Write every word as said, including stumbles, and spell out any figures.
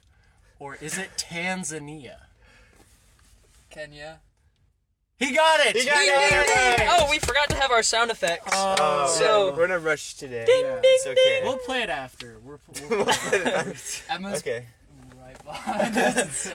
Or is it Tanzania? Kenya. He got it! He got it! Oh, we forgot to have our sound effects. Oh, so we're in a rush today. Ding, yeah, ding, it's okay. Ding. We'll play it after. We're, we'll play it after. Emma's okay. Right behind us.